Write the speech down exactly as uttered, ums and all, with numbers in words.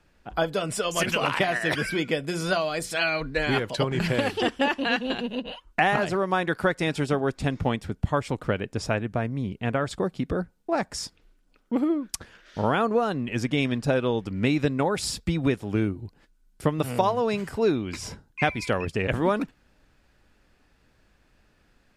I've done so much podcasting this weekend. This is how I sound now. We have Tony Pegg. As Hi. a reminder, correct answers are worth ten points with partial credit decided by me and our scorekeeper, Lex. Woohoo! Round one is a game entitled May the Norse Be With Lou. From the mm. following clues... Happy Star Wars Day, everyone.